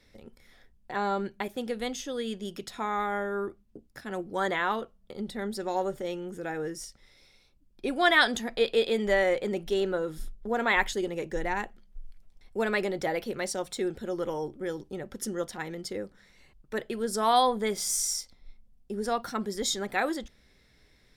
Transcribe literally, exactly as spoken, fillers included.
Um, I think eventually the guitar kind of won out in terms of all the things that I was. It won out in ter- in the in the game of what am I actually going to get good at? What am I going to dedicate myself to and put a little real, you know, put some real time into? But it was all this. It was all composition. Like I was a.